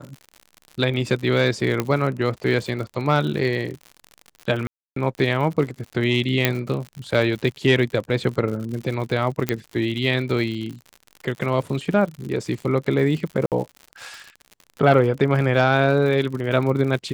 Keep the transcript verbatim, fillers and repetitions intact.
la iniciativa de decir, bueno, yo estoy haciendo esto mal, eh, realmente no te amo porque te estoy hiriendo, o sea, yo te quiero y te aprecio, pero realmente no te amo porque te estoy hiriendo y creo que no va a funcionar. Y así fue lo que le dije, pero claro, ya te imaginarás el primer amor de una chica